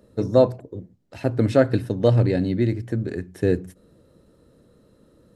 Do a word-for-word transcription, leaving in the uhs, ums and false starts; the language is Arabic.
بالضبط. حتى مشاكل في الظهر، يعني يبيلك تب... ت...